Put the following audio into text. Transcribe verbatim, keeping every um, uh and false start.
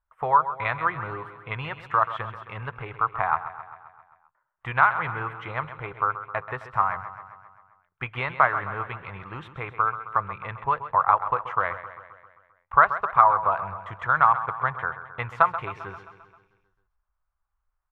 For and remove any obstructions in the paper path. Do not remove jammed paper at this time. Begin by removing any loose paper from the input or output tray. Press the power button to turn off the printer, in some cases.